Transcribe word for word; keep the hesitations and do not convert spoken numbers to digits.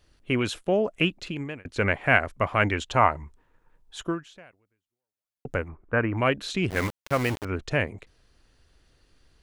He was full eighteen minutes and a half behind his time. Scrooge sat with his door open that he might see him come into the tank.